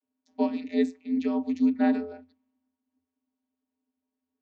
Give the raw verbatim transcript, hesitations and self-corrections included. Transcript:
با این اسم اینجا وجود ندارد.